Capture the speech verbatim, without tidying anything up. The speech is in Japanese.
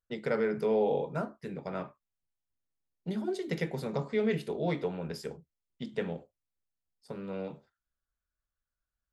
に比べると、なんていうのかな。日本人って結構その楽譜読める人多いと思うんですよ。言っても。その、